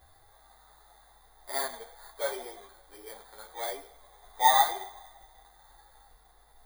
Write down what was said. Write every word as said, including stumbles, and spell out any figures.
and studying the infinite way. Why?